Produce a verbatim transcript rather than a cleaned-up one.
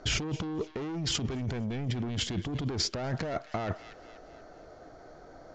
Choto, ex-superintendente do Instituto, destaca a